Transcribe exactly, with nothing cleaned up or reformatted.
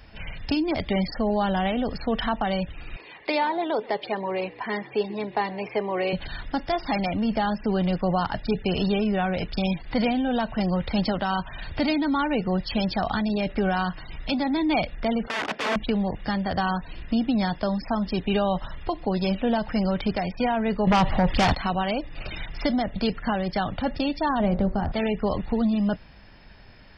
ဒီနှစ်အတွင်းဆိုးဝါးလာတယ်လို့ဆိုထားပါတယ်။တရားလက်လွတ်တပ်ဖြတ်မှုတွေဖမ်းဆီးညှဉ်းပန်းနှိပ်စက်မှုတွေမသက်ဆိုင်တဲ့မိသားစုဝင်တွေကိုပါအပြစ်ပေးအရေးယူတာတွေအပြင်သတင်းလွတ်လပ်ခွင့်ကိုထိန်းချုပ်တာသတင်းသမားတွေကိုချိန်ချောက်အန္တရာယ်ပြုတာအင်တာနက်နဲ့တယ်လီဖုန်းအသုံးပြုမှုကန့်သတ်တာဤပညာသုံးဆောင်ကြည့်ပြီးတော့ပုဂ္ဂိုလ်ရေးလွတ်လပ်ခွင့်ကိုထိခိုက်စေတာတွေကိုပါဖော်ပြထားပါတယ်။စစ်မှတ်ပဋိပက္ခတွေကြောင့်ထွက်ပြေးကြရတဲ့ဒုက္ခသည်တွေကိုအကူအညီမ